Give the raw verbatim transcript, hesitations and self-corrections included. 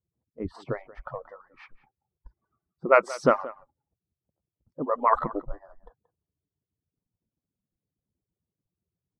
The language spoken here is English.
a strange cogeneration. So that's uh, a remarkable band.